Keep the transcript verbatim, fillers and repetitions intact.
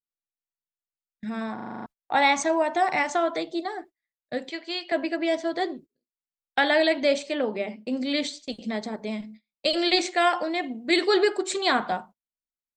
हाँ, और ऐसा हुआ था ऐसा होता है कि ना अ, क्योंकि कभी-कभी ऐसा होता है अलग-अलग देश के लोग हैं, इंग्लिश सीखना चाहते हैं। इंग्लिश का उन्हें बिल्कुल भी कुछ नहीं आता।